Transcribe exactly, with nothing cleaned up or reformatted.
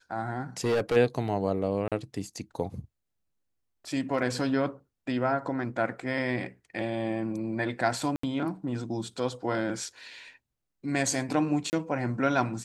Ajá. Sí, apoyo como valor artístico. Sí, por eso yo te iba a comentar que en el caso mío, mis gustos, pues me centro mucho, por ejemplo, en la música